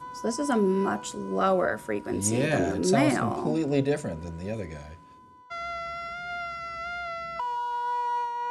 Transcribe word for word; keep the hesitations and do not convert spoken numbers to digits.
So this is a much lower frequency yeah, than the male. Yeah, it sounds completely different than the other guy.